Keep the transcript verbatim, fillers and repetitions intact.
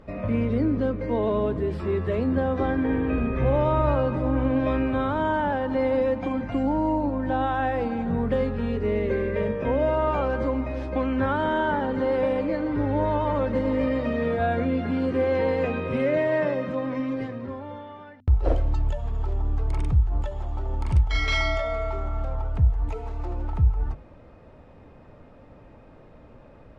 பிரிந்த போது சிதைந்தவன் போதும் மன்னாலே தூள் தூளாய் உடைகிறேன் போதும் உன்னாலே என்னோடு அழுகிறேன் ஏதும்